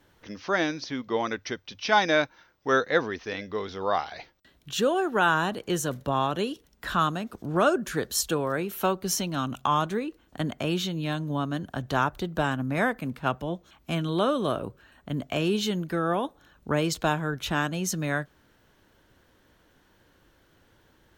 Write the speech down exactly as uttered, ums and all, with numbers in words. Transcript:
And friends who go on a trip to China where everything goes awry. Joyride is a bawdy, comic road trip story focusing on Audrey, an Asian young woman adopted by an American couple, and Lolo, an Asian girl raised by her Chinese American.